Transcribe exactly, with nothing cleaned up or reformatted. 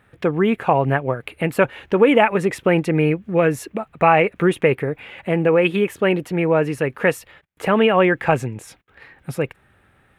the recall network. And so the way that was explained to me was by Bruce Baker. And the way he explained it to me was, he's like, Chris, tell me all your cousins. I was like,